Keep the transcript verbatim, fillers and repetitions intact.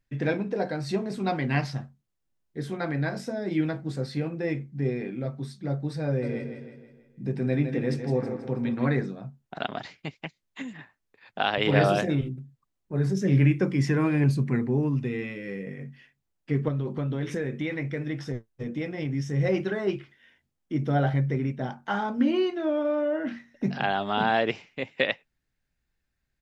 Literalmente la canción es una amenaza. Es una amenaza y una acusación de, de lo acus- la acusa de, de tener interés por, por menores, ¿va? A la madre. Y Ay, por eso es ay. el, por eso es el grito que hicieron en el Super Bowl de que cuando, cuando él se detiene, Kendrick se detiene y dice, hey Drake, y toda la gente grita, a minor. A la madre.